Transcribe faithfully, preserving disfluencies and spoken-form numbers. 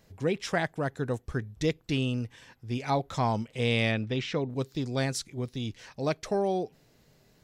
Great track record of predicting the outcome, and they showed with the landscape, with the electoral